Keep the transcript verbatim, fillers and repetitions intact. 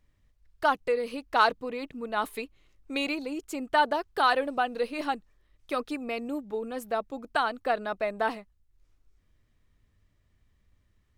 ਘਟ ਰਹੇ ਕਾਰਪੋਰੇਟ ਮੁਨਾਫ਼ੇ ਮੇਰੇ ਲਈ ਚਿੰਤਾ ਦਾ ਕਾਰਨ ਬਣ ਰਹੇ ਹਨ ਕਿਉਂਕਿ ਮੈਨੂੰ ਬੋਨਸ ਦਾ ਭੁਗਤਾਨ ਕਰਨਾ ਪੈਂਦਾ ਹੈ।